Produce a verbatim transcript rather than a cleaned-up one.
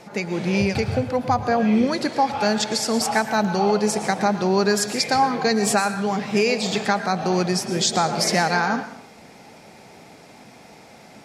Categoria que cumpre um papel muito importante, que são os catadores e catadoras, que estão organizados numa rede de catadores do estado do Ceará.